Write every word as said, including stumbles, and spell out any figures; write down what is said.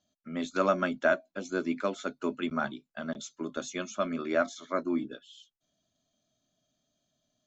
Més de la meitat es dedica al sector primari, en explotacions familiars reduïdes.